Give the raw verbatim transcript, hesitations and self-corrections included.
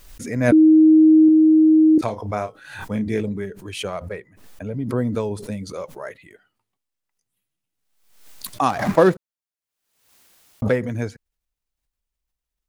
in that talk about when dealing with Rashad Bateman. And let me bring those things up right here. All right, first, Bateman has